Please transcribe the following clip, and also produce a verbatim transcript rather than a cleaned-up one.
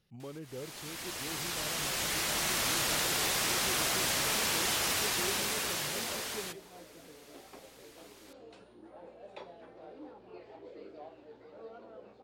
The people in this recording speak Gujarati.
મને ડર છે કે જો હું મારા માતા-પિતાને